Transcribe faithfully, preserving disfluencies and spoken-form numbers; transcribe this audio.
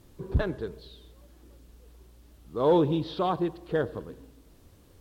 repentance, though he sought it carefully,